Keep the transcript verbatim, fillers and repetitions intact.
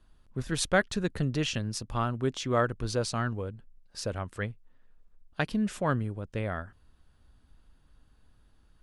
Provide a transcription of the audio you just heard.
"With respect to the conditions upon which you are to possess Arnwood," said Humphrey, "I can inform you what they are."